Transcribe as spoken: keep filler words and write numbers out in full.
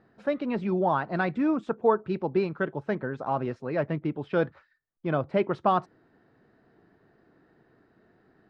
thinking as you want. And I do support people being critical thinkers, obviously. I think people should, you know, take responsibility